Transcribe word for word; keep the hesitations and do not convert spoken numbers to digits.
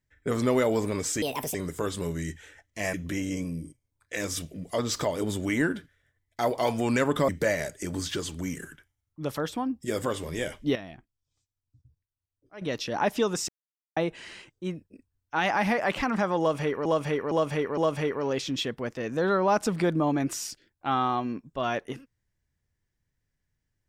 There was no way I wasn't going to see it seeing the first movie and being as, I'll just call it, it was weird. I, I will never call it bad. It was just weird. The first one? Yeah, the first one, yeah. Yeah, yeah. I get you. I feel the same. I, it, I, I, I kind of have a love-hate, love-hate, love-hate, love-hate relationship with it. There are lots of good moments, um, but it,